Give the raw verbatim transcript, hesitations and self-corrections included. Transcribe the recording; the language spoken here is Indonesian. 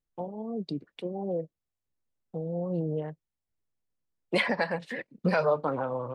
Oh gitu. Oh iya. Nggak apa-apa, nggak apa-apa.